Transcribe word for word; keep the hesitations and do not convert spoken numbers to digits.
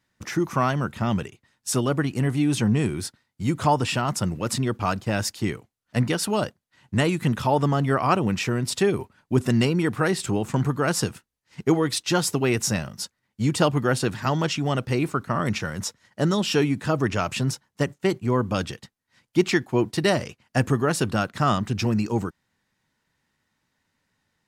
True crime or comedy, celebrity interviews or news, you call the shots on what's in your podcast queue. And guess what? Now you can call them on your auto insurance too, with the Name Your Price tool from Progressive. It works just the way it sounds. You tell Progressive how much you want to pay for car insurance, and they'll show you coverage options that fit your budget. Get your quote today at progressive dot com to join the over.